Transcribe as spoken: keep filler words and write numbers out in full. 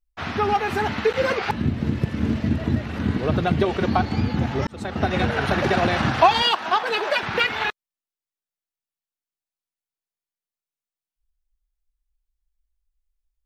Keluar dari sana, pikiran. Bola tendang jauh ke depan. Belum selesai pertandingan, bisa dikejar oleh. Oh, apa yang dilakukan?